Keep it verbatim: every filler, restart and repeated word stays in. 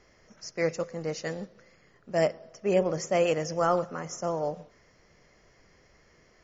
spiritual condition, but to be able to say it as well with my soul.